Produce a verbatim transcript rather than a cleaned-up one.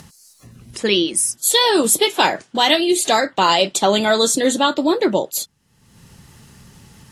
Please. So, Spitfire, why don't you start by telling our listeners about the Wonderbolts?